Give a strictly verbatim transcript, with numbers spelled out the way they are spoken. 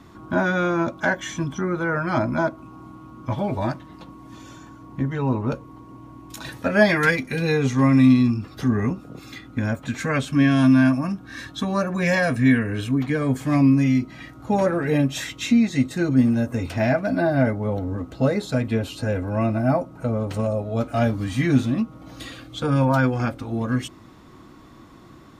Uh, action through there or not, not a whole lot, maybe a little bit. But at any rate, it is running through. You have to trust me on that one. So what do we have here is we go from the quarter inch cheesy tubing that they have, and I will replace. I just have run out of uh, what I was using, so I will have to order.